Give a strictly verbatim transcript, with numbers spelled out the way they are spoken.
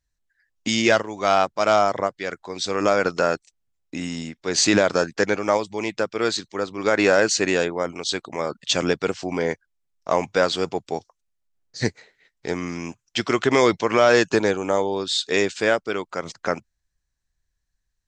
y arrugada para rapear con solo la verdad. Y pues sí, la verdad, tener una voz bonita, pero decir puras vulgaridades sería igual, no sé, como echarle perfume a un pedazo de popó. Em, yo creo que me voy por la de tener una voz eh, fea, pero can- can-